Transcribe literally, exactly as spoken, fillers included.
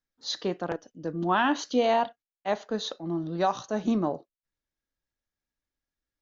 skitteret de moarnsstjer efkes oan in ljochte himel.